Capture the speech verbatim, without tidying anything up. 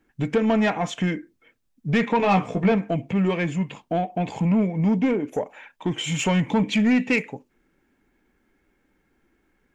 De telle manière à ce que dès qu'on a un problème, on peut le résoudre en- entre nous, nous deux, quoi. Que ce soit une continuité, quoi.